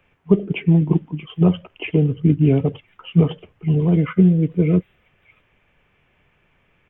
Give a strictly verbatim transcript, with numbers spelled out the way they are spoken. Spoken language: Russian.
Вот почему группа государств, членов Лиги арабских государств, приняла решение воздержаться.